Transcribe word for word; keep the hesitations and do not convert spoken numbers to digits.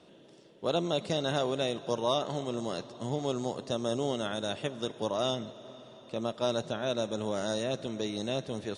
ولما كان هؤلاء القراء هم المؤتمنون على حفظ القرآن كما قال تعالى: بل هو آيات بينات في